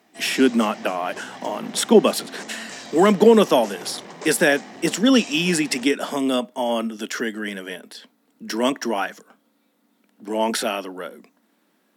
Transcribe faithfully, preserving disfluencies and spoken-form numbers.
should not die on school buses. Where I'm going with all this is that it's really easy to get hung up on the triggering event. Drunk driver, wrong side of the road.